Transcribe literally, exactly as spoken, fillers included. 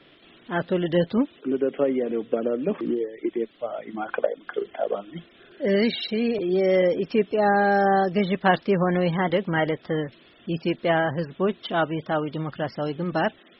አቶ ልደቱ ልደቱ አያሌው እባላለሁ። የኢዴፓ የማዕከላዊ ምክር ቤት አባል ነኝ። እሺ የኢትዮጵያ ገዢ ፓርቲ ሆነው ኢህአዴግ ማለት የኢትዮጵያ ህዝቦች አብዮታዊ ዲሞክራሲያዊ ግንባር